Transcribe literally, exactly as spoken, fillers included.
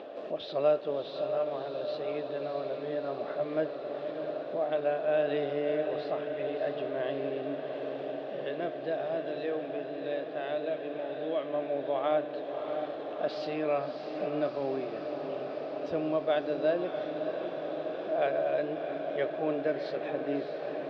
والصلاة والسلام على سيدنا ونبينا محمد وعلى آله وصحبه أجمعين. نبدأ هذا اليوم بإذن الله تعالى بموضوع من موضوعات السيرة النبوية، ثم بعد ذلك أن يكون درس الحديث